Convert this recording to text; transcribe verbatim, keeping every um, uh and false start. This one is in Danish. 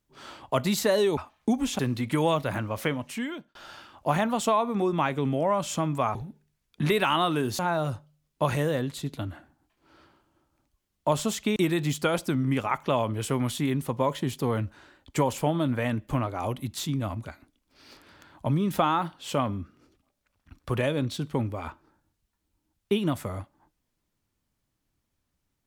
Og de sad jo ubestemt, de gjorde, da han var femogtyve. Og han var så oppe mod Michael Moorer, som var lidt anderledes sejret og havde alle titlerne. Og så skete et af de største mirakler, om jeg så må sige, inden for boksehistorien. George Foreman vandt på knockout i tiende omgang. Og min far, som på daværende tidspunkt var enogfyrre,